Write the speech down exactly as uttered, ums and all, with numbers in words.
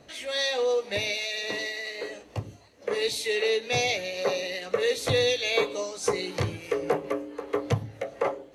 Joint au maire, monsieur le maire, monsieur les conseillers.